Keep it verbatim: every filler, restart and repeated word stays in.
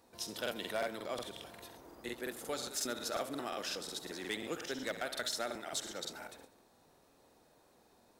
Zum Treffen nicht klar genug ausgedrückt. Ich bin Vorsitzender des Aufnahmeausschusses, der Sie wegen rückständiger Beitragszahlungen ausgeschlossen hat.